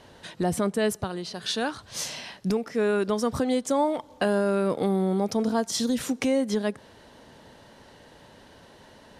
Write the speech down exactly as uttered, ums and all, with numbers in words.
la synthèse par les chercheurs. Donc, euh, dans un premier temps, euh, on entendra Thierry Fouquet, directeur